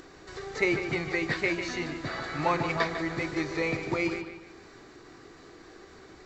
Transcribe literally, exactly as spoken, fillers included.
taking vacation. Money hungry niggas ain't wait.